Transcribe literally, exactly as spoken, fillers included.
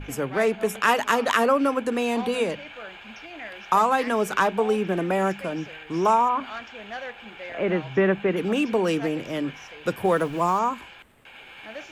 He's a rapist. I, I, I don't know what the man did. All I know is I believe in American law. It has benefited me believing in the court of law.